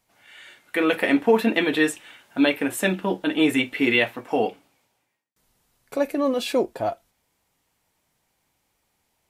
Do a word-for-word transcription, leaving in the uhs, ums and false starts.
We're going to look at important images and making a simple and easy P D F report. Clicking on the shortcut